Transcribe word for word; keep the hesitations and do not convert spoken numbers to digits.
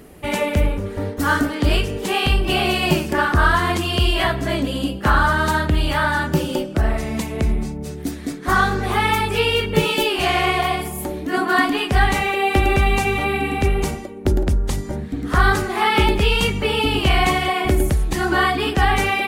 हम लिखेंगे कहानी अपनी कामयाबी पर, हम हैं जीपीएस नुमालीगढ़, हम हैं जीपीएस नुमालीगढ़।